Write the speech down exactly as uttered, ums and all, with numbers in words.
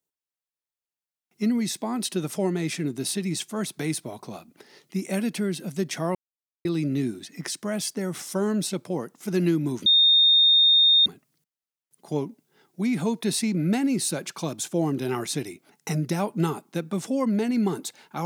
In response to the formation of the city's first baseball club, the editors of the Charleston Daily News expressed their firm support for the new movement. Quote, "We hope to see many such clubs formed in our city, and doubt not that before many months our